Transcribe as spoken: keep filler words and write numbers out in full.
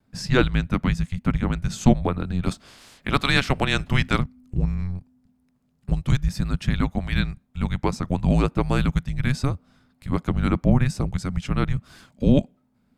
especialmente a países que históricamente son bananeros. El otro día yo ponía en Twitter un, un tweet diciendo, che, loco, miren lo que pasa cuando vos gastás más de lo que te ingresa, que vas camino a la pobreza, aunque seas millonario, o